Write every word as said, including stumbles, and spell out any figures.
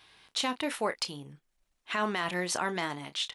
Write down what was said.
Chapter fourteen. How Matters Are Managed.